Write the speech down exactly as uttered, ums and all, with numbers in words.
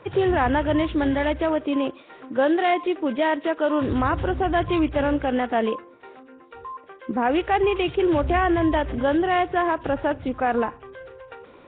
येथील राणा गणेश मंडळाच्या वतीने गणरायाची पूजा अर्चा करून महाप्रसादाचे वितरण करण्यात आले। भाविकांनी देखील मोठ्या आनंदात गणरायाचा हा प्रसाद स्वीकारला।